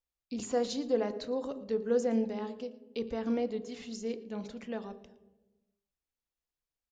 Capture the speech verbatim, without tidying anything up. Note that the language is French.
Il s'agit de la tour de Blosenberg et permet de diffuser dans toute l'Europe.